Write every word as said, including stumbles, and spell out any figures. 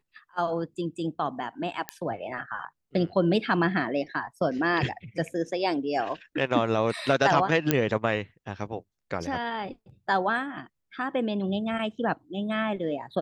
เอาจริงๆตอบแบบไม่แอปสวยเลยนะคะเป็นคนไม่ทำอาหารเลยค่ะส่วนมากอ่ะจะซื้อซะอย่างเดียวแน่นอนเราเราจะทำให้เหนื่อยทำไมนะครับผมก่อนเลยครับใช่แต่ว่าถ้าเป็นเมนูง่ายๆที่แบบง่ายๆเลยอ่ะ